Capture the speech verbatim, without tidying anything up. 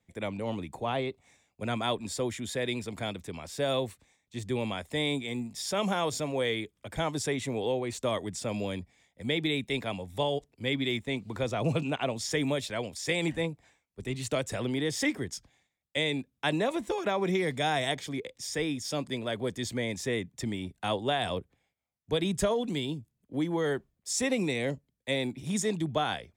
that I'm normally quiet. When I'm out in social settings, I'm kind of to myself, just doing my thing. And somehow, some way, a conversation will always start with someone. And maybe they think I'm a vault. Maybe they think because I wasn't, I don't say much that I won't say anything. But they just start telling me their secrets. And I never thought I would hear a guy actually say something like what this man said to me out loud. But he told me, we were sitting there, and he's in Dubai.